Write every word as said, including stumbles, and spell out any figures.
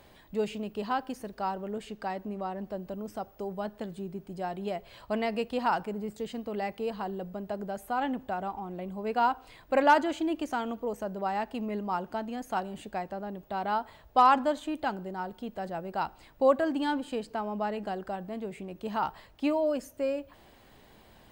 जोशी ने कहा कि सरकार वालों शिकायत निवारण तंत्र नूं सब तो वध तरजीह दी जा रही है। उन्होंने अगे कहा कि रजिस्ट्रेशन तो लैके हल लभण तक का सारा निपटारा ऑनलाइन होगा। प्रहलाद जोशी ने किसानों नूं भरोसा दिवाया कि मिल मालकां दीआं सारियां शिकायतां दा निपटारा पारदर्शी ढंग दे नाल कीता जावेगा। पोर्टल दीआं विशेषतावां बारे गल करदे जोशी ने कहा कि वो इस ते